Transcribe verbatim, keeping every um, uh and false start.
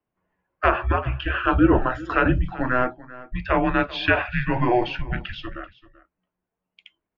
احمقی که همه را مسخره می‌کند می‌تواند شهری را به آشوب بکشاند.